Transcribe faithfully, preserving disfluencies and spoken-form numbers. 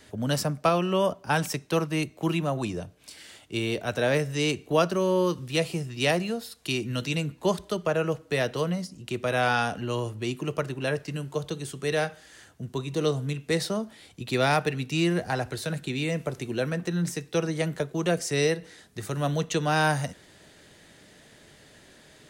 comuna de San Pablo al sector de Currimahuida, eh, a través de cuatro viajes diarios que no tienen costo para los peatones y que para los vehículos particulares tiene un costo que supera un poquito los dos mil pesos y que va a permitir a las personas que viven particularmente en el sector de Llancacura acceder de forma mucho más